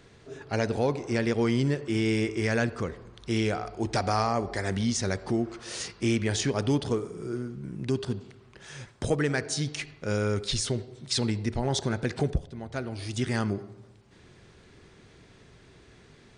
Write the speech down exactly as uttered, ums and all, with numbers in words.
à la drogue et à l'héroïne et, et à l'alcool. Et au tabac, au cannabis, à la coke, et bien sûr à d'autres euh, d'autres problématiques euh, qui sont qui sont les dépendances qu'on appelle comportementales, dont je lui dirai un mot.